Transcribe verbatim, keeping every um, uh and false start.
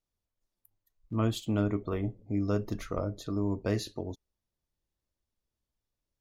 Most notably, he led the drive to lower baseball's